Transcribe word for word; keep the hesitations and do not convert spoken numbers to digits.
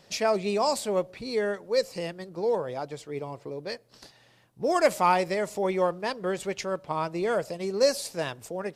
shall ye also appear with him in glory. I'll just read on for a little bit. Mortify therefore your members which are upon the earth. And he lists them: fornication,